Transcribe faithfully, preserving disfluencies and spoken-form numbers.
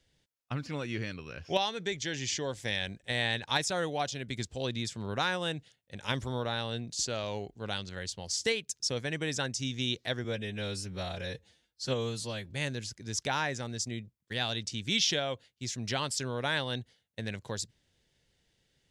I'm just going to let you handle this. Well, I'm a big Jersey Shore fan, and I started watching it because Paulie D is from Rhode Island, and I'm from Rhode Island, so Rhode Island's a very small state. So if anybody's on T V, everybody knows about it. So it was like, man, there's this guy's on this new reality T V show. He's from Johnston, Rhode Island, and then, of course,